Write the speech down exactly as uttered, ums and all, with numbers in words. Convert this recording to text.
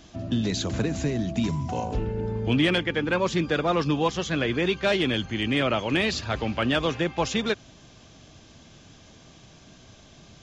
Les ofrece el tiempo. Un día en el que tendremos intervalos nubosos en la Ibérica y en el Pirineo aragonés, acompañados de posibles